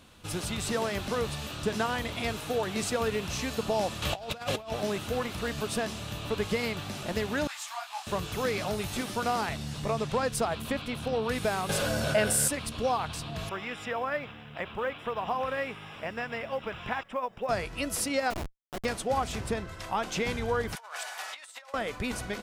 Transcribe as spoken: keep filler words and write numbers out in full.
As U C L A improves to nine and four. U C L A didn't shoot the ball all that well, only forty-three percent for the game, and they really struggled from three, only two for nine. But on the bright side, fifty-four rebounds and six blocks for U C L A. A break for the holiday, and then they open Pac twelve play in Seattle against Washington on January first. U C L A beats McNeese.